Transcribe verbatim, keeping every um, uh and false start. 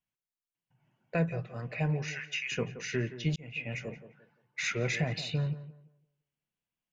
代表团开幕式旗手是击剑选手佘善欣。